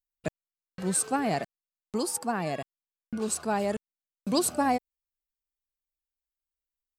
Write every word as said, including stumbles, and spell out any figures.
Blue Squire, Blue Squire, Blue Squire, Blue Squire.